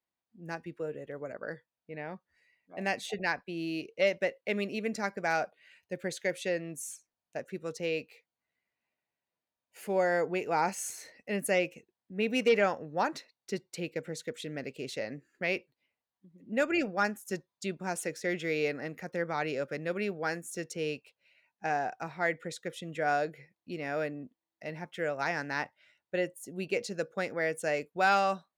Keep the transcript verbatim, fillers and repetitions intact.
not be bloated or whatever, you know, right. And that should not be it. But I mean, even talk about the prescriptions that people take for weight loss. And it's like, maybe they don't want to take a prescription medication, right? Mm-hmm. Nobody wants to do plastic surgery and, and cut their body open. Nobody wants to take uh, a hard prescription drug, you know, and, and have to rely on that. But it's, we get to the point where it's like, well,